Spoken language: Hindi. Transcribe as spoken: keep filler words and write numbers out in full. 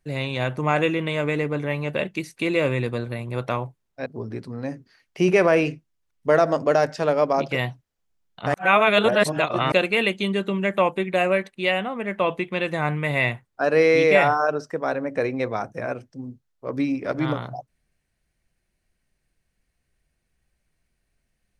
नहीं यार, तुम्हारे लिए नहीं अवेलेबल रहेंगे तो यार किसके लिए अवेलेबल रहेंगे बताओ। शायद बोल दी तुमने। ठीक है भाई, बड़ा बड़ा अच्छा लगा बात ठीक कर। है। हाँ, गावा गलत है, हाँ, करके, लेकिन जो तुमने टॉपिक डाइवर्ट किया है ना, मेरे टॉपिक मेरे ध्यान में है। अरे ठीक है। यार उसके बारे में करेंगे बात यार, तुम अभी अभी हाँ। मत।